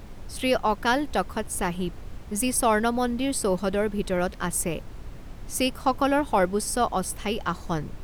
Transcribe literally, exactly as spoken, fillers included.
শ্ৰী অকাল তখত চাহিব, যি স্বৰ্ণ মন্দিৰ চৌহদৰ ভিতৰত আছে, শিখসকলৰ সৰ্বোচ্চ অস্থায়ী আসন।